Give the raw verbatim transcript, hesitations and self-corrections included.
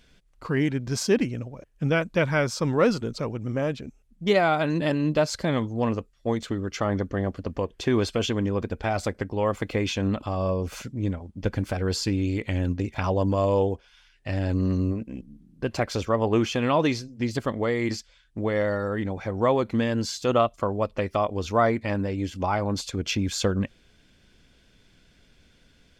created the city in a way. And that, that has some resonance, I would imagine. Yeah, and, and that's kind of one of the points we were trying to bring up with the book, too, especially when you look at the past, like the glorification of, you know, the Confederacy and the Alamo and the Texas Revolution and all these these different ways where, you know, heroic men stood up for what they thought was right and they used violence to achieve certain